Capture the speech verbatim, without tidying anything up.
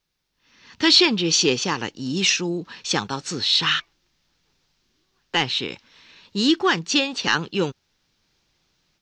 他甚至写下了遗书，想到自杀。但是，一贯坚强用